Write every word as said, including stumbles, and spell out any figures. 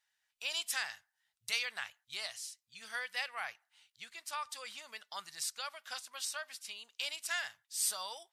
Anytime, day or night. Yes, you heard that right. You can talk to a human on the Discover customer service team anytime. So,